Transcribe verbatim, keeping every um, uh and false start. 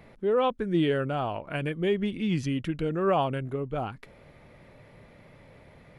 We're up in the air now, and it may be easy to turn around and go back.